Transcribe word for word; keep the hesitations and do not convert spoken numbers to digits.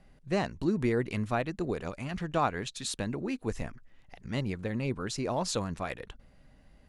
Then Bluebeard invited the widow and her daughters to spend a week with him, and many of their neighbors he also invited.